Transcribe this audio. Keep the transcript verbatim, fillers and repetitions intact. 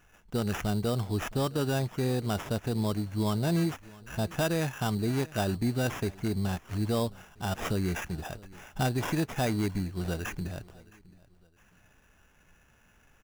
دانشمندان هشدار دادند که مصرف ماریجوانا نیز خطر حمله قلبی و سکته مغزی را افزایش می‌دهد. اردشیر طیبی گزارش می‌دهد.